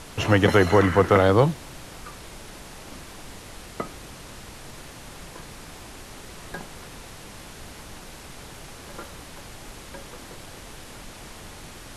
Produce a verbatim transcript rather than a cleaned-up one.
Δώσουμε και το υπόλοιπο τώρα εδώ.